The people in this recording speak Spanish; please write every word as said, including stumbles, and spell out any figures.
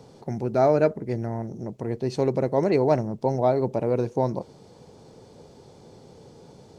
computadora porque no, no- porque estoy solo para comer y digo, bueno, me pongo algo para ver de fondo.